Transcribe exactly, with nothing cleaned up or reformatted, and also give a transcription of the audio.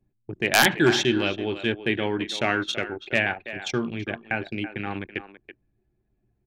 with the accuracy level as if they'd already sired several calves, and certainly that has an economic